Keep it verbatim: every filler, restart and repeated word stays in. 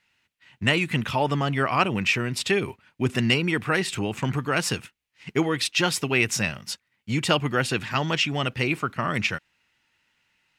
Now you can call them on your auto insurance too with the Name Your Price tool from Progressive. It works just the way it sounds. You tell Progressive how much you want to pay for car insurance.